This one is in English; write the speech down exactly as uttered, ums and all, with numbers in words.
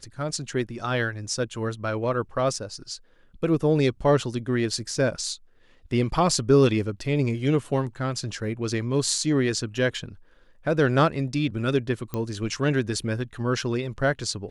to concentrate the iron in such ores by water processes, but with only a partial degree of success. The impossibility of obtaining a uniform concentrate was a most serious objection, had there not indeed been other difficulties which rendered this method commercially impracticable.